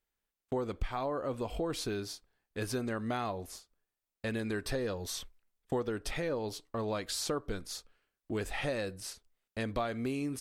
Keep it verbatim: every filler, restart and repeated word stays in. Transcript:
For the power of the horses is in their mouths and in their tails. For their tails are like serpents with heads, and by means